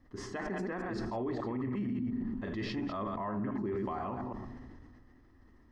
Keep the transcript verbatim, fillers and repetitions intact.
The second step is always going to be addition of our nucleophile